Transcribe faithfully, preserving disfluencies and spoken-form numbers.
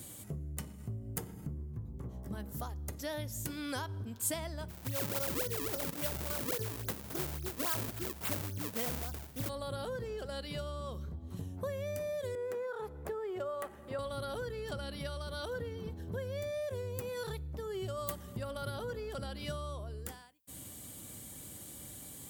Mein Vater ist ein Appenzeller.